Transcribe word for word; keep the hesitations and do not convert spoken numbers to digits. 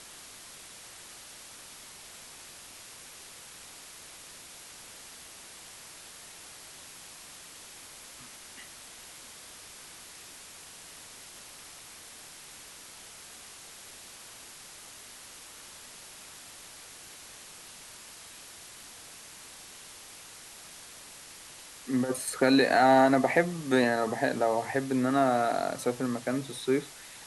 بس خلي انا بحب يعني بحب لو احب ان انا اسافر مكان في الصيف